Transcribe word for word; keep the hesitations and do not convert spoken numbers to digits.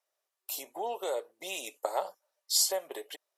Qui vulga vi i pa, sembre primer.